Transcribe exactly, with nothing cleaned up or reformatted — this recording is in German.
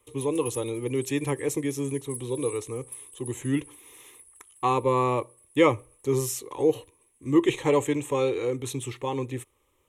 Besonderes sein. Wenn du jetzt jeden Tag essen gehst, ist es nichts mehr Besonderes, ne? So gefühlt. Aber ja, das ist auch Möglichkeit auf jeden Fall, äh, ein bisschen zu sparen und die